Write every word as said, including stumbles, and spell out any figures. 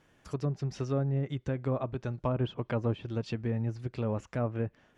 w nadchodzącym sezonie i tego, aby ten Paryż okazał się dla ciebie niezwykle łaskawy.